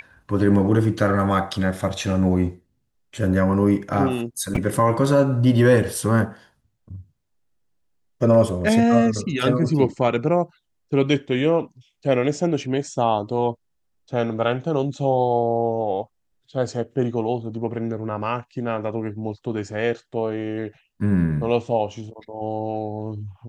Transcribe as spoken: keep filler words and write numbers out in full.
Potremmo pure fittare una macchina e farcela noi. Cioè andiamo noi a Mm. farcela per fare qualcosa di diverso, eh. Poi non lo so, se Eh no, sì, se anche non si può ti... fare, però te l'ho detto io, cioè non essendoci mai stato, cioè non- veramente non so, cioè, se è pericoloso, tipo prendere una macchina, dato che è molto deserto e non Mm. lo so, ci sono